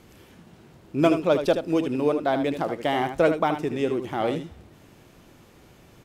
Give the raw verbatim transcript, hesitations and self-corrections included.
nâng lời chất môi chấm nuôn đại miền thảo ca trời ban thiên địa rụi hỏi